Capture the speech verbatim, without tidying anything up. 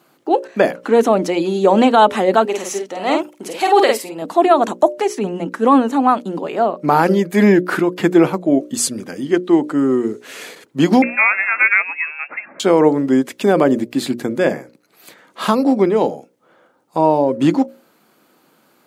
네. 그래서 이제 이 연애가 발각이 됐을 때는 이제 해고될 수 있는, 커리어가 다 꺾일 수 있는 그런 상황인 거예요. 많이들 그렇게들 하고 있습니다. 이게 또 그 미국 여러분들이 특히나 많이 느끼실 텐데 한국은요, 어 미국